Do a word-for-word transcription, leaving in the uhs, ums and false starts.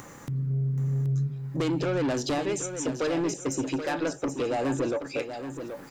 Dentro de las llaves se pueden especificar las propiedades del objeto.